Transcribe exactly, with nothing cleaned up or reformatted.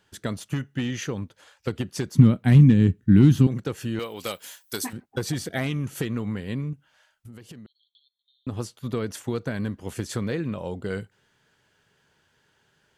Das ist ganz typisch und da gibt es jetzt nur eine Lösung dafür oder das, das ist ein Phänomen. Welche Möglichkeiten hast du da jetzt vor deinem professionellen Auge?